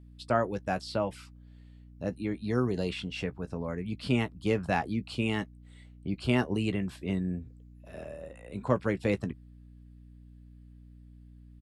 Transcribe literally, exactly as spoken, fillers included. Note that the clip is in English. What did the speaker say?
Start with that self, that your your relationship with the Lord. If you can't give that, you can't you can't lead in in uh, incorporate faith into